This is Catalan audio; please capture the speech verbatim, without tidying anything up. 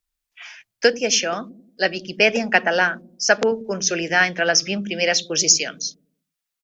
Tot i això, la Viquipèdia en català s'ha pogut consolidar entre les vint primeres posicions.